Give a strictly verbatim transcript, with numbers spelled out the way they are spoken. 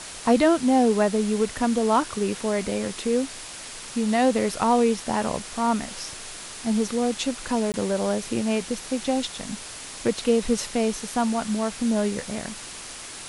I don't know whether you would come to Lockleigh for a day or two. You know there's always that old promise." And his lordship coloured a little as he made this suggestion, which gave his face a somewhat more familiar air.